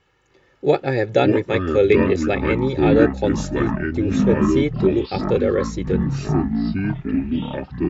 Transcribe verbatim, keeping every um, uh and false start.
What I have done with my culling is like any other constituency to look after the residents.